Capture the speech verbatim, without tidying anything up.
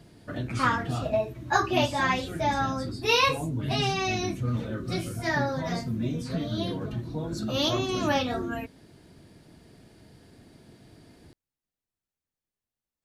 Pouches. Okay, guys, so this is the soda thing right over.